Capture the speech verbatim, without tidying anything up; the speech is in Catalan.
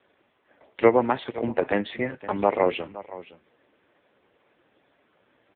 Troba massa competència amb la Rosa.